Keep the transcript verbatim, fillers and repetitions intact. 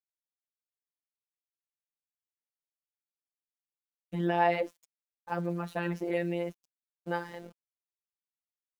Vielleicht, aber wahrscheinlich eher nicht. Nein.